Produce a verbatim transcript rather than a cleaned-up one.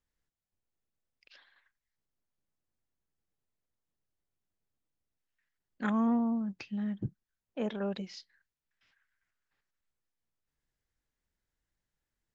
Oh, claro. Errores.